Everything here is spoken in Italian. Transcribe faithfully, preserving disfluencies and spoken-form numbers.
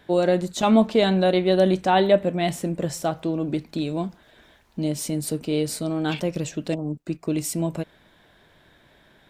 Ora, diciamo che andare via dall'Italia per me è sempre stato un obiettivo, nel senso che sono nata e cresciuta in un piccolissimo paese